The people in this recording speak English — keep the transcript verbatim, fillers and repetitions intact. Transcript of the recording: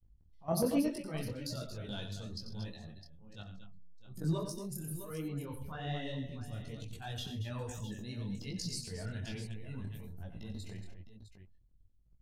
I was looking at the Greens website the other day just on this point, and um, there's lots of things that are free in your plan, things like education, health, and even dentistry. I don't know if you have dentistry.